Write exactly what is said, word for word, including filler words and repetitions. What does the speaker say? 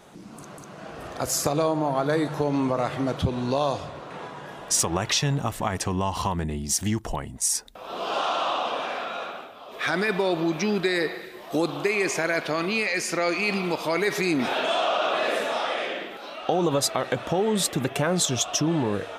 Assalamu alaikum wa rahmatullah. Selection of Ayatollah Khamenei's viewpoints. همه با وجود غده سرطانی اسرائیل مخالفیم. All of us are opposed to the cancerous tumor